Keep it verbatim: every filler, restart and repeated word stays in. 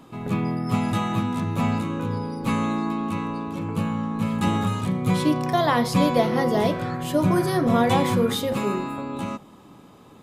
শীতকাল আসলে দেখা যায় সবুজে ভরা সর্ষে ফুল।